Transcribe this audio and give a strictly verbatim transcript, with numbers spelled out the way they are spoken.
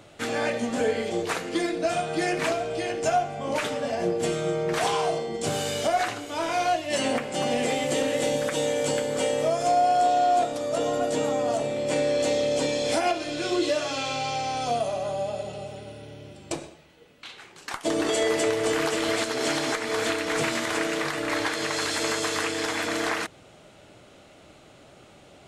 Get up, get up, get up on that. Oh, hurt my head. Oh, oh, hallelujah.